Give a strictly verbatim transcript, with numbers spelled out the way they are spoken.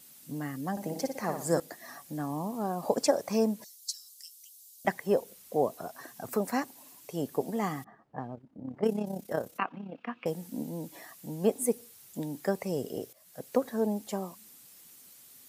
mà mang tính chất thảo dược, nó hỗ trợ thêm đặc hiệu của phương pháp thì cũng là uh, gây nên uh, tạo nên những các cái miễn dịch cơ thể tốt hơn cho